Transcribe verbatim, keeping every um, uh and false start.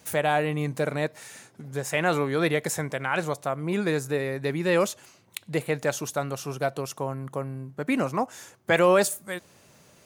proliferar en internet decenas o yo diría que centenares o hasta miles de, de vídeos de gente asustando a sus gatos con, con pepinos, ¿no? Pero es...